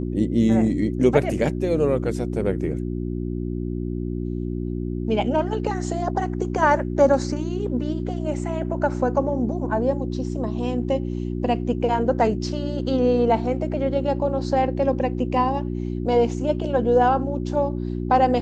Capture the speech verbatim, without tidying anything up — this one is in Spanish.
¿Y, y, y lo practicaste o no lo alcanzaste a practicar? Mira, no lo alcancé a practicar, pero sí vi que en esa época fue como un boom. Había muchísima gente practicando tai chi y la gente que yo llegué a conocer que lo practicaba me decía que lo ayudaba mucho para mejorar